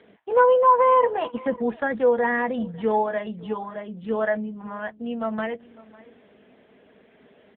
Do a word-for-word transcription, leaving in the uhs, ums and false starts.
y no vino a verme. Y se puso a llorar y llora y llora y llora. Mi mamá, mi mamá